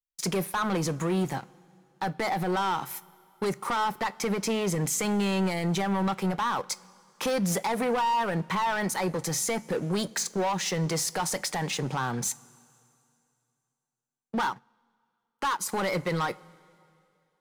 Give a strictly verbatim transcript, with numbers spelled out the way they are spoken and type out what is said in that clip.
to give families a breather, a bit of a laugh, with craft activities and singing and general knocking about. Kids everywhere and parents able to sip at weak squash and discuss extension plans. Well, that's what it had been like